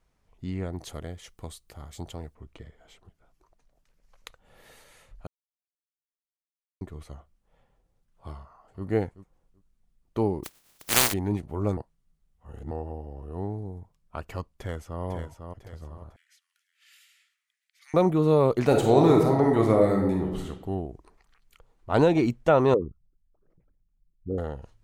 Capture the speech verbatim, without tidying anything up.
이한철의 슈퍼스타 신청해 볼게 하십니다. 교사. 아, 이게 또 있는지 몰랐노. 뭐요? 아, 곁에서. 곁에서. 곁에서. 상담교사, 일단 저는 상담교사님이 없으셨고, 만약에 있다면, 네,